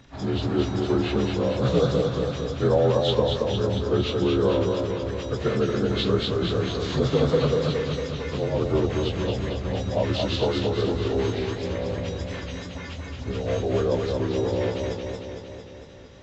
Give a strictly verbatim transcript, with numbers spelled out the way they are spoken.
This is uh, get all that stuff out there. Basically, uh, I can't make any mistakes. A lot of good just, you know, obviously starting with Little George, uh, you know, all the way up to, uh,